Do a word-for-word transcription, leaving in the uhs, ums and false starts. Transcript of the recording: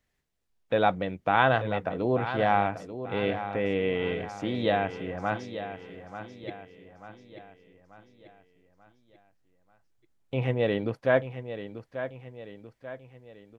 de las ventanas, metalurgias, este, sillas y demás. Ingeniería industrial, ingeniería industrial, ingeniería industrial, ingeniería industrial.